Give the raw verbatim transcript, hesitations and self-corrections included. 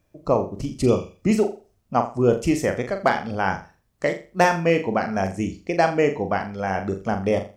nhu cầu của thị trường. Ví dụ Ngọc vừa chia sẻ với các bạn là cái đam mê của bạn là gì? Cái đam mê của bạn là được làm đẹp,